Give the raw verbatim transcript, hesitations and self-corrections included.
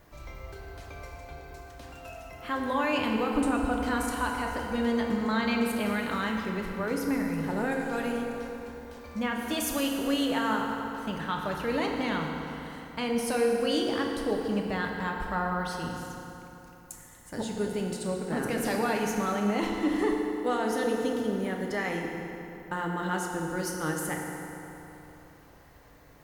Hello and welcome to our podcast, Heart Catholic Women. My name is Emma and I'm here with Rosemary. Hello everybody. Now this week we are, I think, halfway through Lent now. And so we are talking about our priorities. Such a good thing to talk about. I was going to say, why are you smiling there? Well, I was only thinking the other day, uh, my husband Bruce and I sat